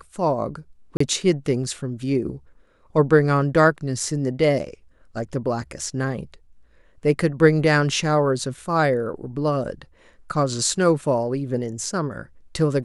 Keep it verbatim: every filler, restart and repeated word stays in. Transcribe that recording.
fog, which hid things from view, or bring on darkness in the day, like the blackest night. They could bring down showers of fire or blood, cause a snowfall even in summer, till the